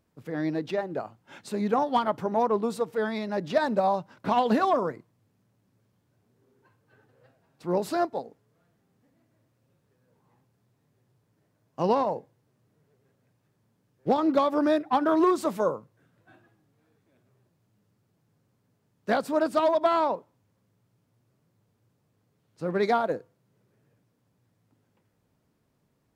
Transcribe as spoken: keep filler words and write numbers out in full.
Luciferian agenda. So you don't want to promote a Luciferian agenda called Hillary. It's real simple. Hello? One government under Lucifer. That's what it's all about. So everybody got it?